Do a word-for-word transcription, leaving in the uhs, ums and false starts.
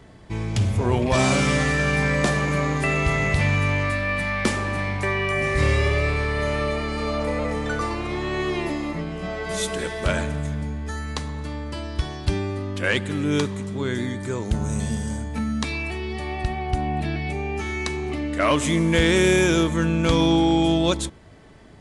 For a while, step back, take a look at where you're going, 'cause you never know what's